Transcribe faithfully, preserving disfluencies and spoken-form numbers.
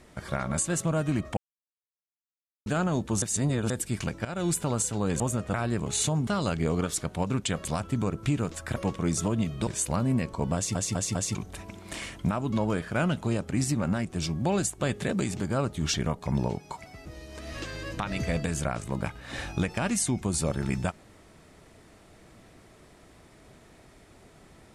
hrana. Sve smo radili po dana u pozivljenje svetskih lekara ustala selo je poznata Kraljevo, Sombala, geografska područja Zlatibor, Pirot, po proizvodnji do slanine, kobasi, asi, asi, asi, rute. Navodno ovo je hrana koja priziva najtežu bolest, pa je treba izbjegavati u širokom luku. Panika je bez razloga. Lekari su upozorili da